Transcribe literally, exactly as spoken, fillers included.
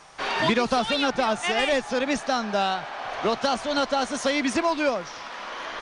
Bir rotasyon hatası. Evet, Sırbistan'da rotasyon hatası, sayı bizim oluyor.